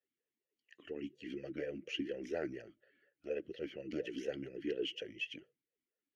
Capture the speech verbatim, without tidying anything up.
Króliki wymagają przywiązania, ale potrafią dać w zamian wiele szczęścia.